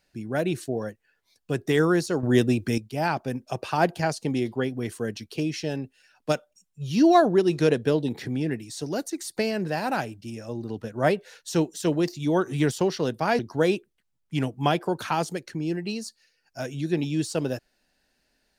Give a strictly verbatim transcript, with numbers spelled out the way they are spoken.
be ready for it. But there is a really big gap, and a podcast can be a great way for education, but you are really good at building community. So let's expand that idea a little bit, right? So, so with your, your social advice, great, you know, microcosmic communities, uh, you're going to use some of that.